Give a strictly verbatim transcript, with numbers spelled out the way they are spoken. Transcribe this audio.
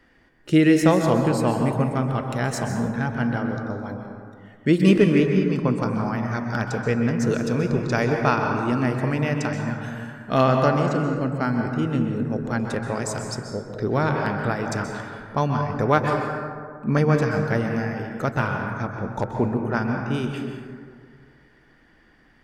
Key Result สองจุดสอง มีคนฟังพอดแคสต์ สองหมื่นห้าพัน ดาวน์โหลดต่อวันวีคนี้เป็นวีคที่มีคนฟังน้อยนะครับอาจจะเป็นหนังสืออาจจะไม่ถูกใจหรือเปล่าหรือยังไงก็ไม่แน่ใจนะเอ่อตอนนี้จำนวนคนฟังอยู่ที่ หนึ่งหมื่นหกพันเจ็ดร้อยสามสิบหก ถือว่าห่างไกลจากเป้าหมายแต่ว่าไม่ว่าจะห่างไกลยังไงก็ตามนะครับผมขอบคุณทุกครั้งที่